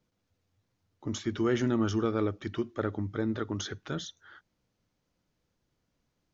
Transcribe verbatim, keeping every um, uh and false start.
Constitueix una mesura de l'aptitud per a comprendre conceptes?